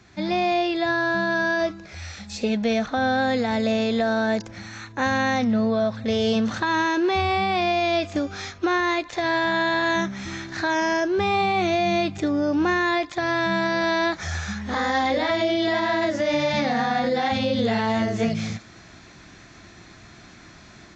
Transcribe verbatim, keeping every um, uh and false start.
הלילות שבכל הלילות אנו אוכלים חמץ ומצה, חמץ ומצה. הלילה זה, הלילה זה